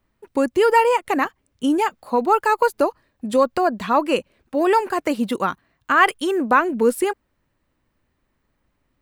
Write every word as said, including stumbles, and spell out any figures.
ᱯᱟᱹᱛᱭᱟᱹᱣ ᱫᱟᱲᱮᱭᱟᱜ ᱠᱟᱱᱟ ᱤᱧᱟᱹᱜ ᱠᱷᱚᱵᱚᱨ ᱠᱟᱜᱚᱡᱽ ᱫᱚ ᱡᱚᱛᱚ ᱫᱷᱟᱣ ᱜᱮ ᱯᱚᱞᱚᱢ ᱠᱟᱛᱮ ᱦᱤᱡᱩᱜᱼᱟ ᱟᱨ ᱤᱧ ᱵᱟᱝ ᱵᱟᱹᱥᱭᱟᱹᱢ